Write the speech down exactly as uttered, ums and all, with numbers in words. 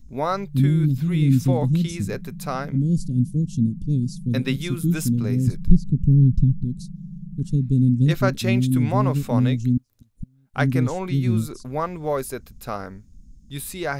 one, two, three, four keys at a time, most unfortunate place for and they use displays it. Tactics, which had been if I change to monophonic, I can only use one voice at a time. You see, I